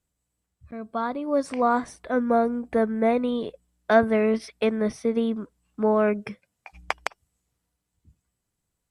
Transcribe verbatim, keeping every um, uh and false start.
Her body was lost among the many others in the city morgue.